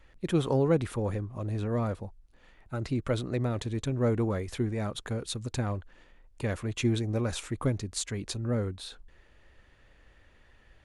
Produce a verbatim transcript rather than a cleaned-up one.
It was all ready for him on his arrival, and he presently mounted it and rode away through the outskirts of the town, carefully choosing the less frequented streets and roads.